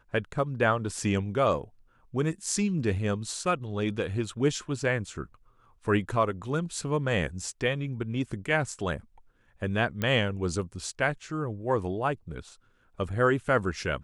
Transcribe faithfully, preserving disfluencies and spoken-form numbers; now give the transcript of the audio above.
had come down to see him go, when it seemed to him suddenly that his wish was answered, for he caught a glimpse of a man standing beneath a gas lamp, and that man was of the stature and wore the likeness of Harry Feversham.